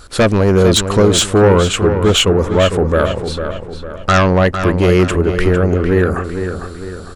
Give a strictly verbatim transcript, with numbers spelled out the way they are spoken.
Suddenly those close forests would bristle with rifle barrels. Iron-like brigades would appear in the rear.